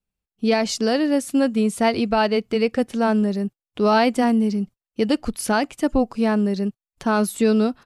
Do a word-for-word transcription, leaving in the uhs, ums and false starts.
Yaşlılar arasında dinsel ibadetlere katılanların, dua edenlerin ya da kutsal kitap okuyanların tansiyonu